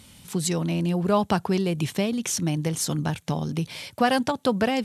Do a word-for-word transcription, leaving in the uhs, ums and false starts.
Fusione in Europa quelle di Felix Mendelssohn Bartholdy. quarantotto brevi